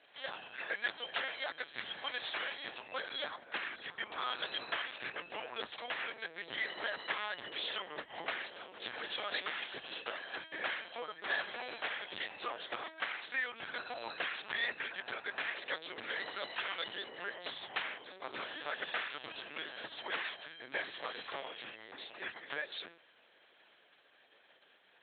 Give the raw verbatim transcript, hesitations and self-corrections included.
Yeah, and that's okay. I can see when it's straight, it's way out. Keep your mind on your knees and roll the scope and if you get that mind, you can show it. Switch on it, for the bad moon, get touched up. Still looking on this man. You took a tax, got your legs up, trying to get rich. I love you like a picture, but you made the switch. And that's why they call you infection.